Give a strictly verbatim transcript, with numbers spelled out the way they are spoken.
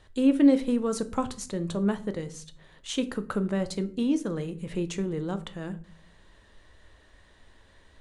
Even if he was a Protestant or Methodist, she could convert him easily if he truly loved her.